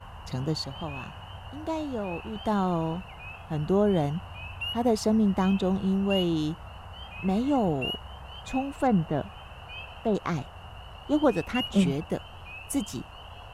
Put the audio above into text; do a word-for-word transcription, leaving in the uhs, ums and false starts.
程的时候啊，应该有遇到很多人，他的生命当中因为没有充分的被爱，又或者他觉得自己